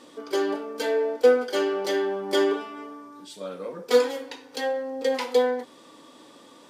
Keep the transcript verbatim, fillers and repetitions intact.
Slide it over.